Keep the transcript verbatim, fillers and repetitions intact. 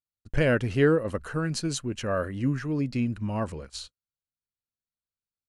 Prepare to hear of occurrences which are usually deemed marvelous.